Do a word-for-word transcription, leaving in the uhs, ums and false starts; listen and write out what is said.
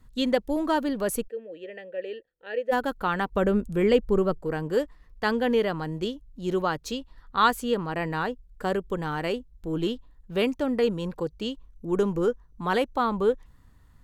இந்தப் பூங்காவில் வசிக்கும் உயிரினங்களில் அரிதாகக் காணப்படும் வெள்ளைப் புருவக் குரங்கு, தங்க நிற மந்தி, இருவாச்சி, ஆசிய மரநாய், கருப்பு நாரை, புலி, வெண்தொண்டை மீன்கொத்தி, உடும்பு, மலைப்பாம்பு